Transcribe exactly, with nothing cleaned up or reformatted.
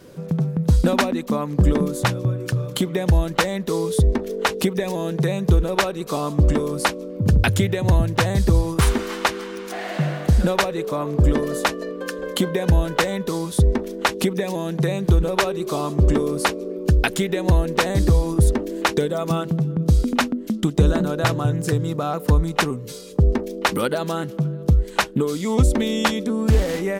Nobody come close. Keep them on ten toes. Keep them on ten toes. Nobody come close. I keep them on ten toes. Nobody come close. Keep them on ten toes. Keep them on ten toes. Nobody come close. I keep them on ten toes. Tell the man to tell another man, send me back for me throne. Brother man, no use me do yeah yeah.